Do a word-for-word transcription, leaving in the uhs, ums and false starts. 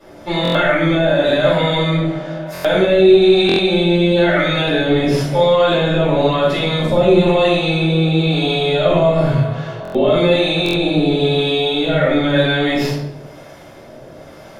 أعمالهم فمن يعمل مثقال ذرة خيرا يره ومن يعمل مثقال